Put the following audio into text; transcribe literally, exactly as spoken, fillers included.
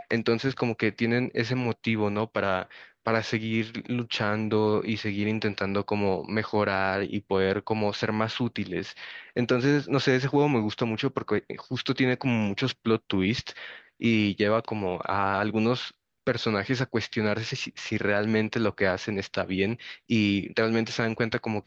Entonces como que tienen ese motivo, ¿no? Para, para seguir luchando y seguir intentando como mejorar y poder como ser más útiles. Entonces, no sé, ese juego me gusta mucho porque justo tiene como muchos plot twists y lleva como a algunos personajes a cuestionarse si, si realmente lo que hacen está bien y realmente se dan cuenta como